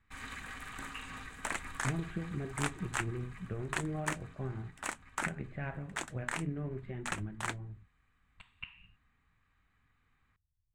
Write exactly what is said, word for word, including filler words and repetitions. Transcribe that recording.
Mon cuk madit i kulu dong gingolo okono ka gicato wek ginong cente madwong.